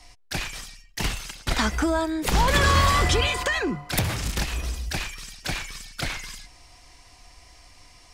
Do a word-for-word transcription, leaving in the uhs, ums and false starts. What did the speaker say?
たくあん。炎を切り捨てん。